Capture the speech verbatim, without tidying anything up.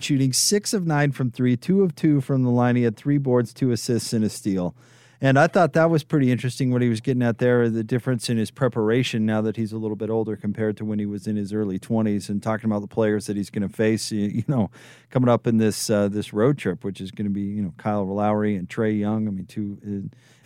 shooting six of nine from three, two of two from the line. He had three boards, two assists, and a steal. And I thought that was pretty interesting what he was getting at there, the difference in his preparation now that he's a little bit older compared to when he was in his early twenties, and talking about the players that he's going to face, you know, coming up in this uh, this road trip, which is going to be, you know, Kyle Lowry and Trae Young. I mean, two